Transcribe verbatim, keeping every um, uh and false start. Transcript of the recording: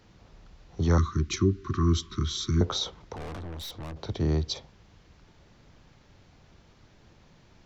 я хочу просто секс порно смотреть